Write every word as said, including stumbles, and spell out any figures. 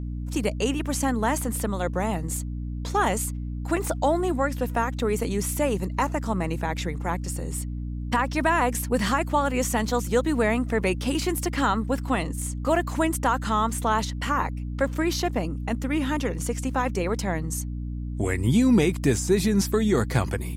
fifty to eighty percent less than similar brands. Plus, Quince only works with factories that use safe and ethical manufacturing practices. Pack your bags with high-quality essentials you'll be wearing for vacations to come with Quince. Go to quince.com slash pack for free shipping and three sixty-five day returns. When you make decisions for your company,